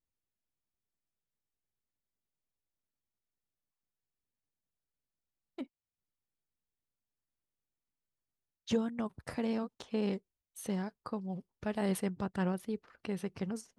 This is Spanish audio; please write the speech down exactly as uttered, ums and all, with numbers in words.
Yo no creo que sea como para desempatar o así, porque sé que nos